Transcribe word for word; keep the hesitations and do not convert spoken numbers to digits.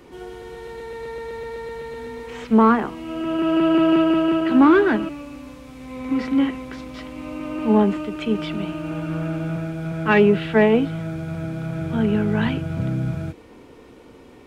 Smile. Come on. Who's next? Who wants to teach me? Are you afraid? Well, you're right.